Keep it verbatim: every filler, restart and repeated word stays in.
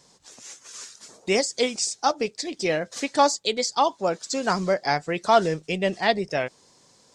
This is a bit trickier because it is awkward to number every column in an editor.